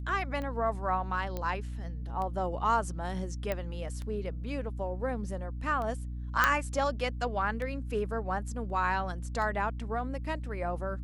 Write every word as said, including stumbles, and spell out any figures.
I've been a rover all my life, and although Ozma has given me a suite of beautiful rooms in her palace, I still get the wandering fever once in a while and start out to roam the country over.